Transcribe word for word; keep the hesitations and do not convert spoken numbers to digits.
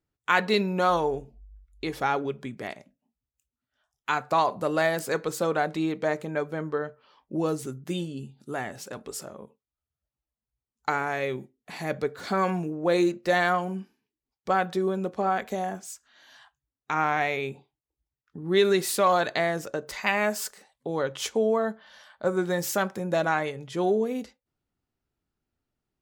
I didn't know if I would be back. I thought the last episode I did back in November was the last episode. I had become weighed down by doing the podcast. I really saw it as a task or a chore other than something that I enjoyed.